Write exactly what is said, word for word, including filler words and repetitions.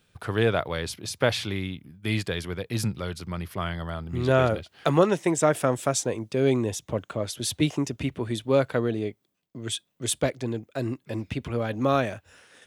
career that way, especially these days where there isn't loads of money flying around the music no. business. And one of the things I found fascinating doing this podcast was speaking to people whose work I really res- respect and, and and people who I admire,